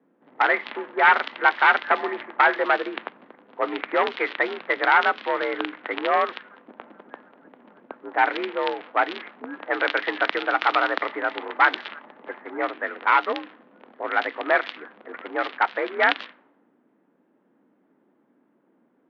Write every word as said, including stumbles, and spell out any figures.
para estudiar la Carta Municipal de Madrid, comisión que está integrada por el señor Garrido Juaristi, en representación de la Cámara de Propiedad Urbana, el señor Delgado, por la de Comercio, el señor Capella,